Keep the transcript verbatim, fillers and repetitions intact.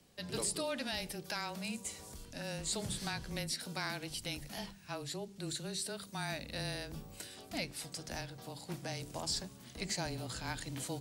Dat stoorde mij totaal niet. Uh, soms maken mensen gebaren dat je denkt, eh, hou eens op, doe eens rustig. Maar uh, nee, ik vond het eigenlijk wel goed bij je passen. Ik zou je wel graag in de volgende